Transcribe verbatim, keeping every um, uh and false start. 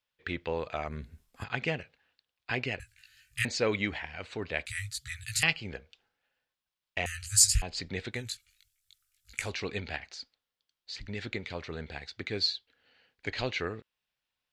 people, um, I get it. I get it. And so you have for decades been attacking them. And this has had significant cultural impacts. Significant cultural impacts because the culture